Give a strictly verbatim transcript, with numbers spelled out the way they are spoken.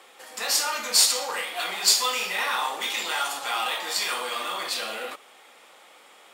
That's not a good story. I mean, it's funny now. We can laugh about it because, you know, we all know each other.